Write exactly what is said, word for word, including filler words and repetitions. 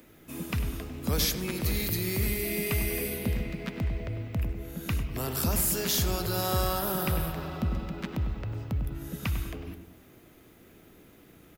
کاش میدیدی من خسته شدم